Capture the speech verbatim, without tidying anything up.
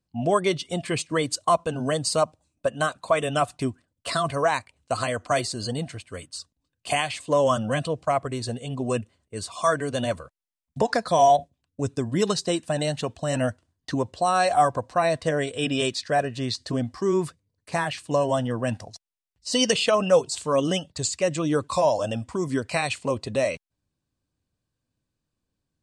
mortgage interest rates up and rents up, but not quite enough to counteract the higher prices and interest rates. Cash flow on rental properties in Inglewood is harder than ever. Book a call with the Real Estate Financial Planner to apply our proprietary eighty-eight strategies to improve cash flow on your rentals. See the show notes for a link to schedule your call and improve your cash flow today.